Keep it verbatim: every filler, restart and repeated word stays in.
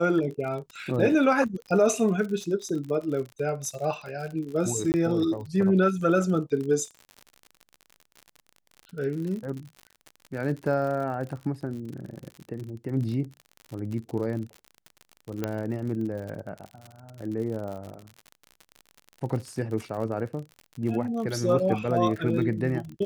اقول لك يا عم، قول. لان الواحد انا اصلا ما بحبش لبس البدله وبتاع بصراحه يعني، بس هي مقرف أوي دي الصراحة. مناسبه لازم تلبسها، فاهمني. حلو. يعني انت عايزك مثلا تعمل تعمل جي، ولا تجيب قرآن، ولا نعمل آه، اللي هي فقرة السحر والشعوذة، عارفها؟ نجيب واحد انا كده من وسط البلد بصراحه يخرب بك الدنيا.